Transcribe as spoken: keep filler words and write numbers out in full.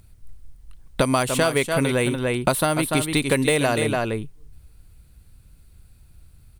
ਤਮਾਸ਼ਾ ਵੇਖਣ ਲਈ ਅਸਾਂ ਵੀ ਕਿਸ਼ਤੀ ਕੰਢੇ ਲਾ ਲਈ।